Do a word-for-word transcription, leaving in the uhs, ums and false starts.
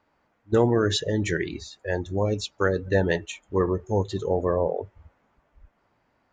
Numerous injuries and widespread damage were reported overall.